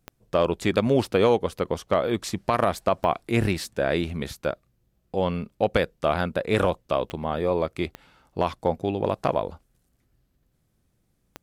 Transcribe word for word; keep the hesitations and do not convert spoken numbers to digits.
erottaudut siitä muusta joukosta, koska yksi paras tapa eristää ihmistä on opettaa häntä erottautumaan jollakin lahkoon kuuluvalla tavalla.